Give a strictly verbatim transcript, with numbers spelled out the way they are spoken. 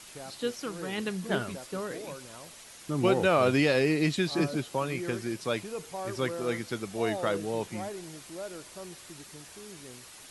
It's just a random goofy no. story. No but no, yeah, it's just it's just funny because it's like it's like like I said, the boy who cried wolf. He, writing his letter comes to the conclusion